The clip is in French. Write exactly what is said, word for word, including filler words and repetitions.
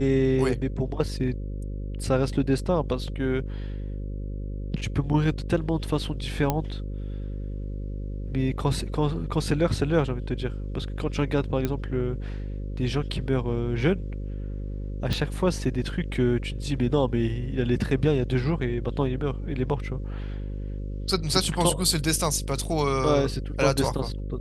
Et Oui. mais pour moi, c'est ça reste le destin parce que tu peux mourir de tellement de façons différentes. Mais quand c'est quand, quand c'est l'heure, c'est l'heure, j'ai envie de te dire. Parce que quand tu regardes par exemple euh, des gens qui meurent euh, jeunes, à chaque fois c'est des trucs que tu te dis mais non mais il allait très bien il y a deux jours et maintenant il meurt, il est mort, tu vois. Ça, C'est ça, tout tu le penses du temps. coup, c'est le destin, c'est pas trop euh, Ouais, c'est tout le temps le aléatoire, destin. quoi. c'est tout le temps